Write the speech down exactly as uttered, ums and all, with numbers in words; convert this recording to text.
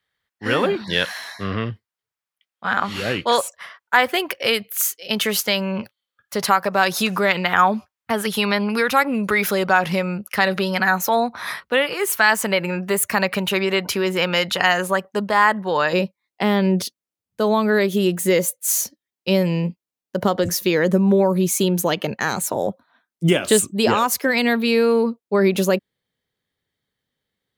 Really? Yeah. Mm-hmm. Wow. Yikes. Well, I think it's interesting to talk about Hugh Grant now as a human. We were talking briefly about him kind of being an asshole, but it is fascinating that this kind of contributed to his image as like the bad boy. And the longer he exists in the public sphere, the more he seems like an asshole. Yes. Just the yeah. Oscar interview where he just like